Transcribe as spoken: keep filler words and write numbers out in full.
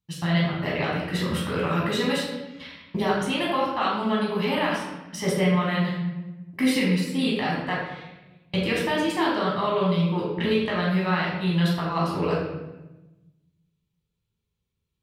josta on enemmän periaatekysymys kuin rahakysymys. Ja siinä kohtaa mulla niinku heräsi se semmoinen kysymys siitä, että, että jos tämä sisältö on ollut niinku riittävän hyvää ja kiinnostavaa sulle